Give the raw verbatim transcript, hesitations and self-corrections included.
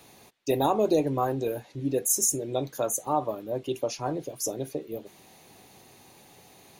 Der Name der Gemeinde Niederzissen im Landkreis Ahrweiler geht wahrscheinlich auf seine Verehrung.